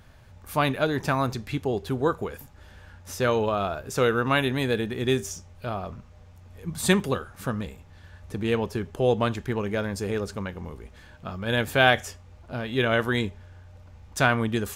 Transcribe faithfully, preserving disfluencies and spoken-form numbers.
find other talented people to work with. So uh, so it reminded me that it, it is um, simpler for me to be able to pull a bunch of people together and say, hey, let's go make a movie. Um, and in fact, uh, you know, every time we do the